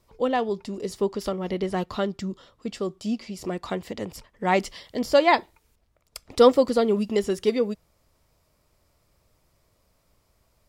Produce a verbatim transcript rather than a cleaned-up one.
all I will do is focus on what it is I can't do, which will decrease my confidence, right? And so, yeah, don't focus on your weaknesses. Give your weaknesses